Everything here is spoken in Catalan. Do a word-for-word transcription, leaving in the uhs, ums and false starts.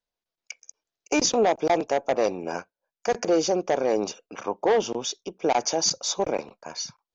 És una planta perenne que creix en terrenys rocosos i platges sorrenques.